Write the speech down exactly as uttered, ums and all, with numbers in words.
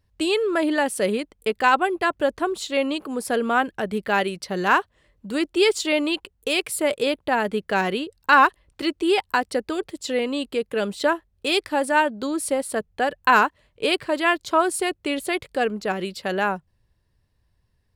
तीन महिला सहित एकाबनटा प्रथम श्रेणीक मुसलमान अधिकारी छलाह, द्वितीय श्रेणीक एक सए एकटा अधिकारी आ तृतीय आ चतुर्थ श्रेणी के क्रमशः एक हजार दू सए सत्तर आ एक हजार छओ सए तिरसठि कर्मचारी छलाह।